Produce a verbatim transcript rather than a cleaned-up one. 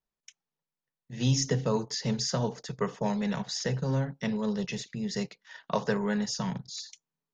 Wiese devotes himself to performing of secular and religious music of the Renaissance.